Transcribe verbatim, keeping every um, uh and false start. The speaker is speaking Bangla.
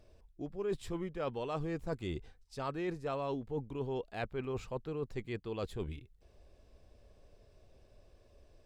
উপরের ছবিটা বলা হয়ে থাকে চাঁদের যাওয়া উপগ্রহ অ্যাপোলো সতেরো থেকে তোলা ছবি